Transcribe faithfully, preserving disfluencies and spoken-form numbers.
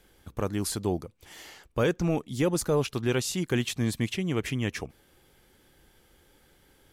продлился долго. Поэтому я бы сказал, что для России количественное смягчение вообще ни о чем.